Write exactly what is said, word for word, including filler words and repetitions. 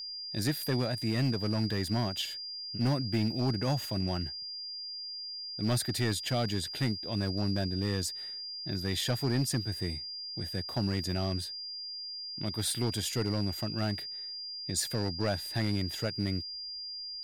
as if they were at the end of a long day's march, not being ordered off on one. The musketeers' chargers clinked on their worn bandoliers as they shuffled in sympathy with their comrades in arms. Michael Slaughter strode along the front rank, his feral breath hanging in threatening